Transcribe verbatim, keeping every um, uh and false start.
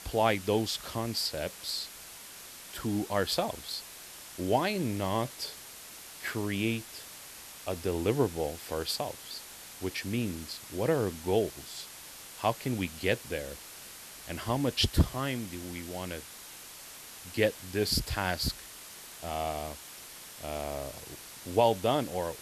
apply those concepts to ourselves? Why not create a deliverable for ourselves? Which means, what are our goals? How can we get there? And how much time do we want to get this task uh, uh, well done, or